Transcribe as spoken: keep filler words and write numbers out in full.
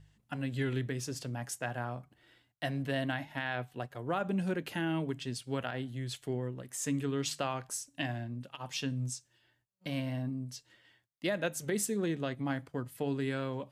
on a yearly basis to max that out. And then I have like a Robinhood account, which is what I use for like singular stocks and options. And yeah, that's basically like my portfolio.